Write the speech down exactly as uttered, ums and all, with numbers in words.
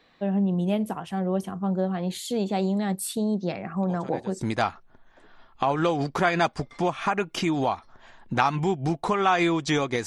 然后你明天早上如果想放歌的话，你试一下音量轻一点，然后呢我会 아울러 우크라이나 북부 하르키우와 남부 무콜라이오 지역에서